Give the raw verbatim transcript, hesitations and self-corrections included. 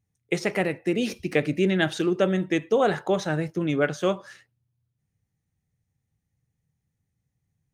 esa característica que tienen absolutamente todas las cosas de este universo